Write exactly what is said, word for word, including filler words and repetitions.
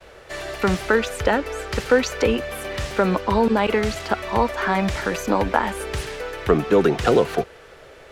From first steps to first dates, from all-nighters to all-time personal bests. From building pillow fort.